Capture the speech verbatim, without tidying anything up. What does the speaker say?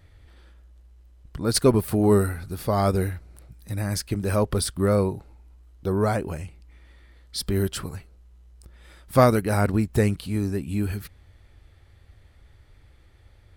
But let's go before the Father and ask him to help us grow the right way spiritually. Father God, we thank you that you have